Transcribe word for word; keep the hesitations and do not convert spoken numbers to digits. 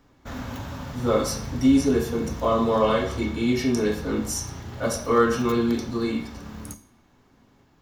Thus, these elephants are more likely Asian elephants, as originally believed.